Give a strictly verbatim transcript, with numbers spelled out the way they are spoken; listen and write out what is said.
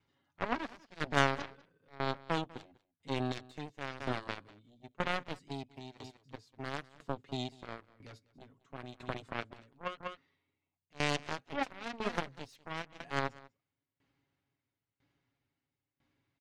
I want to ask you about uh, Open in two thousand eleven. You put out this E P, this, this masterful piece of, I guess, you know, twenty, twenty-five minute work. And at the time, you have described it as